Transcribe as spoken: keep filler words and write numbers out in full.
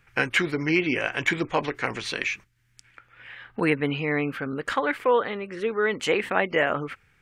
and to the media and to the public conversation. We have been hearing from the colorful and exuberant Jay Fidel, who